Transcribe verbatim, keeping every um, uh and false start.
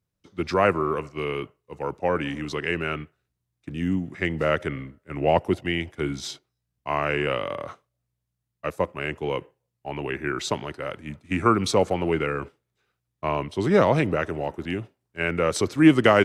the driver of the of our party, he was like, "Hey man, can you hang back and and walk with me? Because I uh, I fucked my ankle up on the way here," something like that. He he hurt himself on the way there. Um, so I was like, "Yeah, I'll hang back and walk with you." And uh, so three of the guys